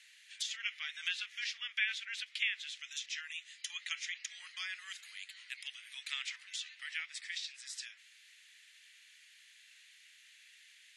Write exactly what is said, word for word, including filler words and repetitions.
Certify them as official ambassadors of Kansas for this journey to a country torn by an earthquake and political controversy. Our job as Christians is to